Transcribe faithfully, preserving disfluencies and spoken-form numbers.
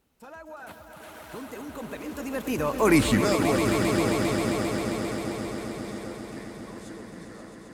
Ponte un complemento divertido original.